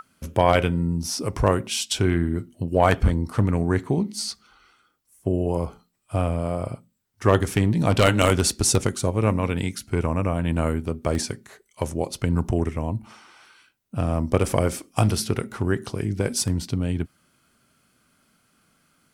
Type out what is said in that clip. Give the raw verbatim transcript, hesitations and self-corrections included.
Biden's approach to wiping criminal records for uh, drug offending. I don't know the specifics of it. I'm not an expert on it. I only know the basic of what's been reported on. Um, but if I've understood it correctly, that seems to me to